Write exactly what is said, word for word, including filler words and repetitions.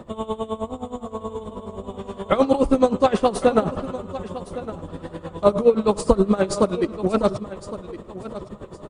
عمره ثمانية عشر سنة، أقول له صل ما يصلي وأنا